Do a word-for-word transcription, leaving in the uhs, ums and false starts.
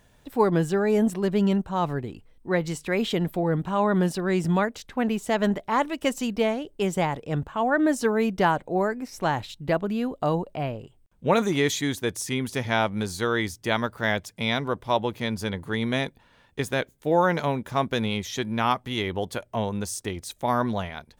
For Missourians living in poverty. Registration for Empower Missouri's March twenty-seventh Advocacy Day is at empower missouri dot org slash W O A. One of the issues that seems to have Missouri's Democrats and Republicans in agreement is that foreign-owned companies should not be able to own the state's farmland.